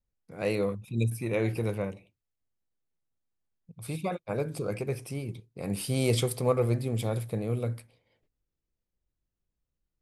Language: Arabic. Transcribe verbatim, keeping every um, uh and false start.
ايوه، في ناس كتير قوي كده فعلا. وفي فعلا حالات بتبقى كده كتير، يعني في شفت مره فيديو مش عارف كان يقول لك